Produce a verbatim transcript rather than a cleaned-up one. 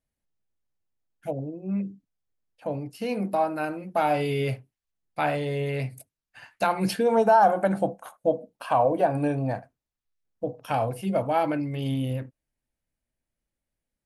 ฉงฉงชิ่งตอนนั้นไปไปจำชื่อไม่ได้มันเป็นหุบหุบเขาอย่างหนึ่งอ่ะหุบเขาที่แบบว่ามันมี